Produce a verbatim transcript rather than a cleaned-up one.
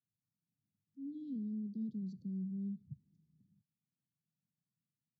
Не, я ударилась головой.